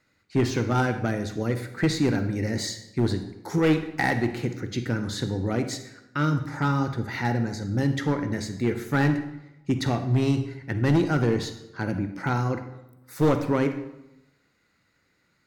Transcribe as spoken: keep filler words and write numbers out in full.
He is survived by his wife, Chrissy Ramirez. He was a great advocate for Chicano civil rights. I'm proud to have had him as a mentor and as a dear friend. He taught me and many others how to be proud, forthright,